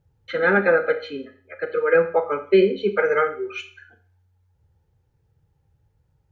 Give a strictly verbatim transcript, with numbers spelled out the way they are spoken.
Cenant a cada petxina, ja que trobareu poc el peix i perdrà el gust.